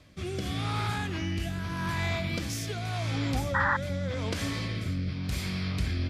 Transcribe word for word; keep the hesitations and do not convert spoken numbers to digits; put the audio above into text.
One life's a world.